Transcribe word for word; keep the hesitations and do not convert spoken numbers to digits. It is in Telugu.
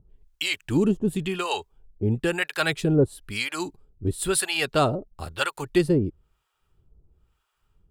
ఈ టూరిస్టు సిటీలో ఇంటర్నెట్ కనెక్షన్ల స్పీడు, విశ్వసనీయత అదరకొట్టేశాయి.